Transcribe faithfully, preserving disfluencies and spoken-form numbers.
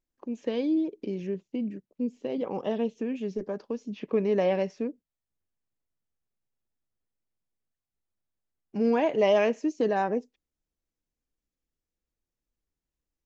conseil et je fais du conseil en R S E. Je sais pas trop si tu connais la R S E. Ouais, la R S E, c'est la, res-